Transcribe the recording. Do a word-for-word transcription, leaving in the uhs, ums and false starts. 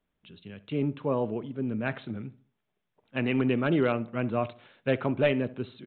just, you know, ten, twelve, or even the maximum. And then when their money run, runs out, they complain that this